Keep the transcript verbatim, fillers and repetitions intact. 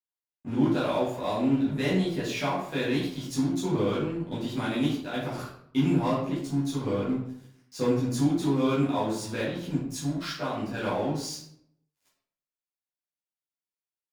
nur darauf an, wenn ich es schaffe, richtig zuzuhören, und ich meine nicht einfach inhaltlich zuzuhören, sondern zuzuhören, aus welchem Zustand heraus